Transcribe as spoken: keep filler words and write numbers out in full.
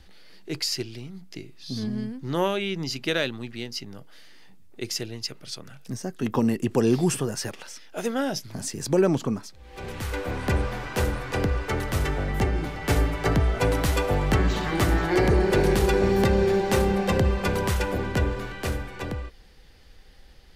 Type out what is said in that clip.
excelentes. Uh-huh. No y ni siquiera el muy bien, sino excelencia personal. Exacto, y, con el, y por el gusto de hacerlas. Además, ¿no? Así es, volvemos con más.